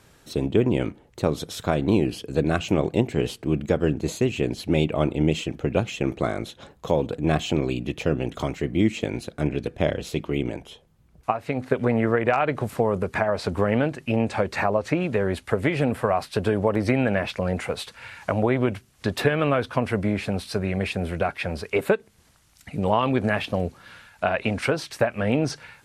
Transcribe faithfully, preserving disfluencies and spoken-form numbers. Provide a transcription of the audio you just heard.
Sendunium tells Sky News the national interest would govern decisions made on emission production plans called nationally determined contributions under the Paris Agreement. I think that when you read Article four of the Paris Agreement in totality, there is provision for us to do what is in the national interest, and we would determine those contributions to the emissions reductions effort in line with national uh, interest. That means